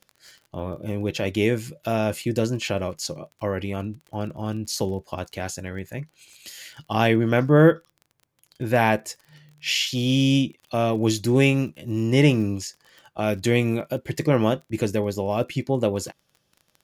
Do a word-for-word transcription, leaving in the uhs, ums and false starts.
uh, in which I gave a few dozen shoutouts already on, on, on solo podcasts and everything. I remember that she uh, was doing knittings uh, during a particular month because there was a lot of people that was